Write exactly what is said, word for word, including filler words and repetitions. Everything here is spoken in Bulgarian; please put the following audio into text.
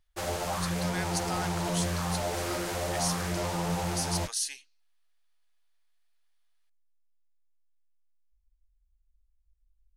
Целта не е да станем просвета, целта е света да се спаси.